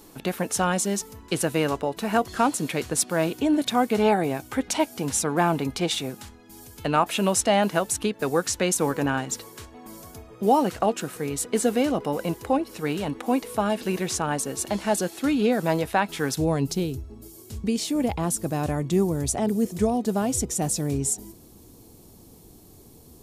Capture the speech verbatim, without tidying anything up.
of different sizes is available to help concentrate the spray in the target area, protecting surrounding tissue. An optional stand helps keep the workspace organized. Wallach UltraFreeze is available in zero point three and zero point five liter sizes and has a three-year manufacturer's warranty. Be sure to ask about our dewars and withdrawal device accessories.